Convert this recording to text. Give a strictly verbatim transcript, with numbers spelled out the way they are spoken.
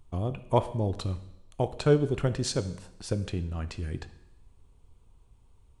Off Malta, October the twenty-seventh, seventeen ninety-eight.